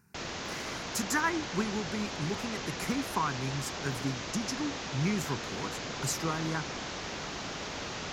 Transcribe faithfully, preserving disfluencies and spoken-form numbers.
Today we will be looking at the key findings of the Digital News Report Australia